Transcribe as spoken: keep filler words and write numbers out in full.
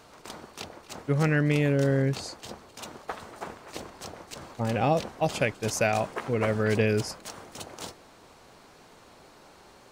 two hundred meters. Fine, I'll, I'll check this out, whatever it is.